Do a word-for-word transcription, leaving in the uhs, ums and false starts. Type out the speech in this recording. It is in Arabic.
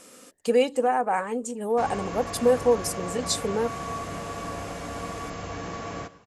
كبرت بقى بقى عندي اللي هو انا ما جربتش ميه خالص، ما نزلتش في الميه